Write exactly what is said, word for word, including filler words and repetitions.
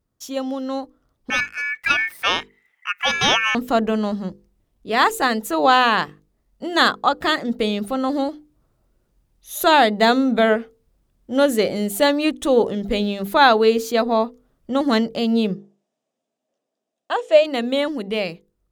chiemu no mfado no ho. Yasantewa na ọka mpanyimfo no ho sọr dam ber no ze nsam yi to mpanyimfo a wehyia hɔ no hɔn enyim. Afei na mehu dɛ